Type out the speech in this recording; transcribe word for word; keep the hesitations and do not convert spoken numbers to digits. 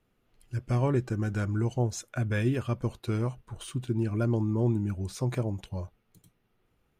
La parole est à Madame Laurence Abeille, rapporteure, pour soutenir l'amendement numéro cent quarante-trois.